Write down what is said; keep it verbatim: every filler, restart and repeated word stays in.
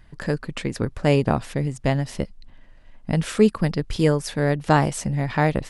Coquetries were played off for his benefit, and frequent appeals for advice in her heart of